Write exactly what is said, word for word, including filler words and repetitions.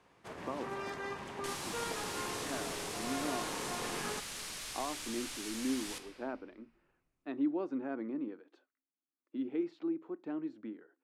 both. Yeah, no. Austin instantly knew what was happening, and he wasn't having any of it. He hastily put down his beer